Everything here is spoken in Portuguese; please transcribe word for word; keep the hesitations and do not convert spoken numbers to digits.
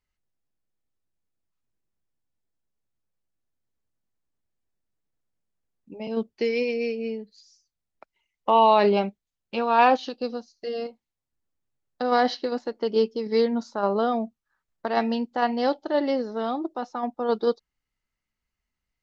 Meu Deus. Olha, eu acho que você, eu acho que você teria que vir no salão para mim estar neutralizando, passar um produto